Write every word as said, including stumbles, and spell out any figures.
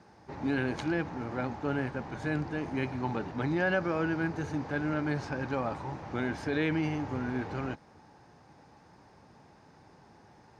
Miren, el C L E P, los ratones están presentes y hay que combatir. Mañana probablemente se instale una mesa de trabajo con el CEREMI, con el director